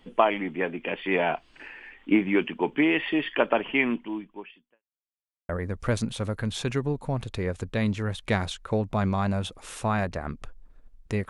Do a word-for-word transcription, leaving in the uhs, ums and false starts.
πάλι διαδικασία ιδιωτικοποίησης, καταρχήν του είκοσι τέσσερα. The presence of a considerable quantity of the dangerous gas called by miners fire damp. The